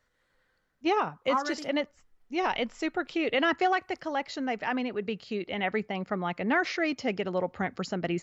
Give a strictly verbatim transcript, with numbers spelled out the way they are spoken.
Yeah, it's Already. just, and it's, yeah, it's super cute. And I feel like the collection they've, I mean, it would be cute in everything from like a nursery to get a little print for somebody's